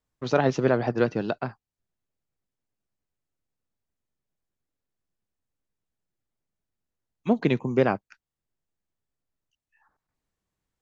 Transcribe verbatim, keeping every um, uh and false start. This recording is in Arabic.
بصراحة لسه بيلعب لحد دلوقتي ولا لأ؟ ممكن يكون بيلعب.